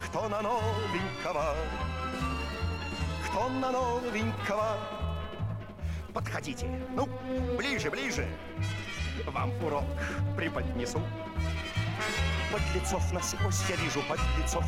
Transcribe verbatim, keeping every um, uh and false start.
Kto na новенького, кто на новенького? Подходите, ну, ближе, ближе, вам урок преподнесу. Подлецов насквозь я вижу, подлецов